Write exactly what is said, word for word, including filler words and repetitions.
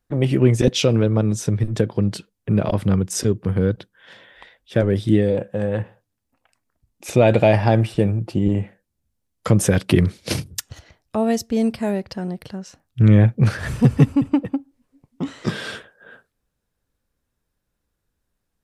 Mich übrigens jetzt schon, wenn man es im Hintergrund in der Aufnahme zirpen hört. Ich habe hier äh, zwei, drei Heimchen, die Konzert geben. Always be in character, Niklas. Ja.